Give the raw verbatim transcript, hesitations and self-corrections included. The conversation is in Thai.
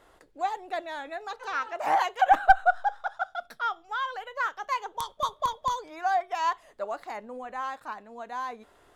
แว่นกันอ่ะงั้นหน้ากากกระแทกกันขำมากเลยหน้ากากกระแทกกันปอกปอกปอกปอกอย่างนี้เลยแกแต่ว่าแขนนัวได้ขานัวได้